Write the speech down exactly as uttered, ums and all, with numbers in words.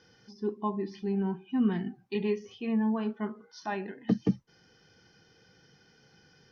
So obviously no human, it is hidden away from outsiders.